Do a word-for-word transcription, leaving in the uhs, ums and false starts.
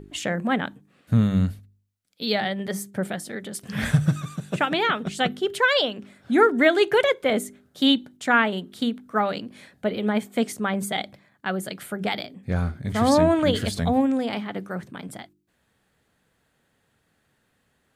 Sure, why not? Hmm. Yeah, and this professor just shot me down. She's like, keep trying. You're really good at this. Keep trying. Keep growing. But in my fixed mindset, I was like, forget it. Yeah, interesting. If only, interesting. If only I had a growth mindset.